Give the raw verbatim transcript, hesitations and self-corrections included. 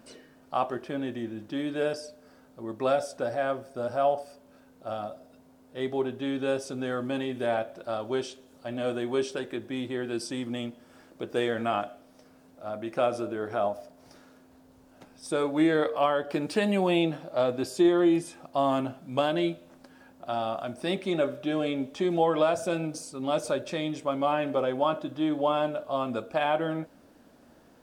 opportunity to do this. We're blessed to have the health uh, able to do this, and there are many that uh, wish, I know they wish they could be here this evening, but they are not uh, because of their health. So we are, are continuing uh, the series on money. Uh, I'm thinking of doing two more lessons unless I change my mind, but I want to do one on the pattern.